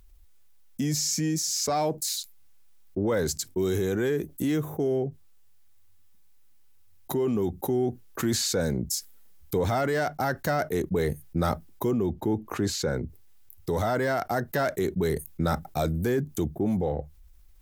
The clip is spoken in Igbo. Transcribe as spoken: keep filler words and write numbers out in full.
isi South West ohere ịhụ Konoko Crescent, tụgharịa aka ekpe na Konoko Crescent, tụgharịa aka ekpe na Ade Tokunbo.